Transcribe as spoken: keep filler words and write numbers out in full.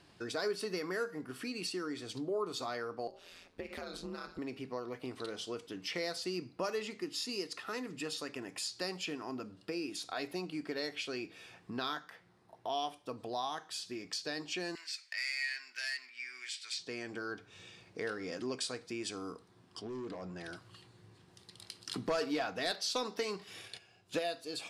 I would say the American Graffiti series is more desirable because not many people are looking for this lifted chassis, but as you could see, it's kind of just like an extension on the base. I think you could actually knock off the blocks, the extensions, and then use the standard area. It looks like these are glued on there. But yeah, that's something that is